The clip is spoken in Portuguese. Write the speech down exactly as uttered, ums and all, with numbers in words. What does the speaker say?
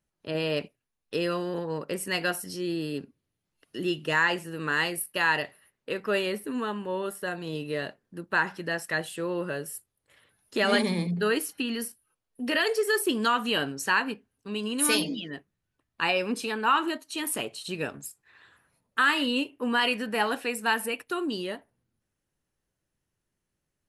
É, eu, esse negócio de ligar e tudo mais, cara, eu conheço uma moça, amiga, do Parque das Cachorras, que ela tinha Uhum. dois filhos grandes assim, nove anos, sabe? Um menino e uma Sim. menina. Aí um tinha nove e outro tinha sete, digamos. Aí o marido dela fez vasectomia